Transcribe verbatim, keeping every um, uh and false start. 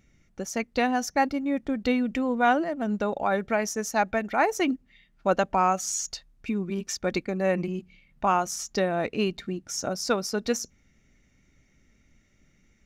The sector has continued to do, do well even though oil prices have been rising for the past few weeks, particularly past uh, eight weeks or so. So just